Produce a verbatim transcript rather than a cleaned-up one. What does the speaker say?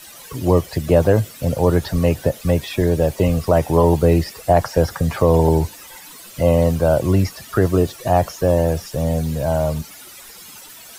work together in order to make that make sure that things like role-based access control and uh, least privileged access and um,